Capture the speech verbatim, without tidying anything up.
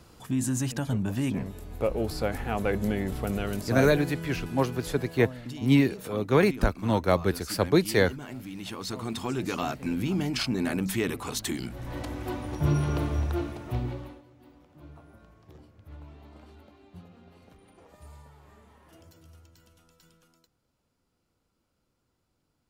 wie sie sich darin bewegen. Иногда люди пишут, может быть, все-таки не говорить так много об этих событиях. Immer ein wenig außer Kontrolle geraten, wie Menschen in einem Pferdekostüm.